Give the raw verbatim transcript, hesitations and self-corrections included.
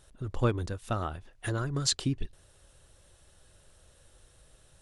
An appointment at five, and I must keep it.